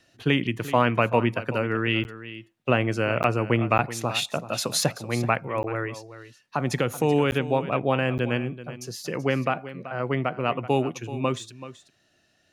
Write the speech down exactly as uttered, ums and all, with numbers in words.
completely defined by Bobby Decordova-Reid playing as a as a wing back slash that, that sort of second wing back role where he's having to go forward at one, at one end and then to sit a wing back uh, wing back without the ball, which was most